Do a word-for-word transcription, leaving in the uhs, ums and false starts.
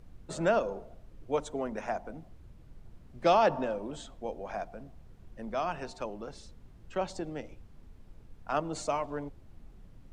know what's going to happen. God knows what will happen. And God has told us, trust in me. I'm the sovereign